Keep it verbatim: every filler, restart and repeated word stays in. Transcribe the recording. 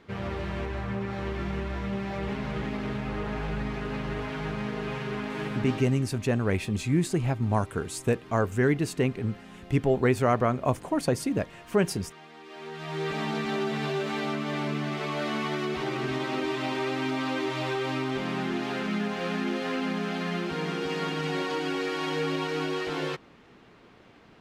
Beginnings of generations usually have markers that are very distinct, and people raise their eyebrow and, of course I see that. For instance,